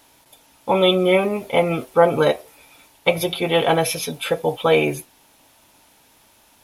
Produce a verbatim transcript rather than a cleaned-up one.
Only Noone and Bruntlett executed unassisted triple plays.